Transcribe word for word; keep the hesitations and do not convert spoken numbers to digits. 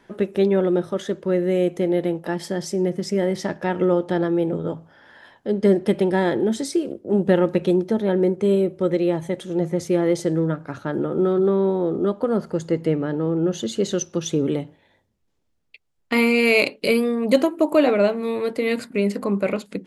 Pequeño a lo mejor se puede tener en casa sin necesidad de sacarlo tan a menudo. De- que tenga, no sé si un perro pequeñito realmente podría hacer sus necesidades en una caja. No, no, no, no conozco este tema, no, no sé si eso es posible. Eh, en- yo tampoco, la verdad, no, no he tenido experiencia con perros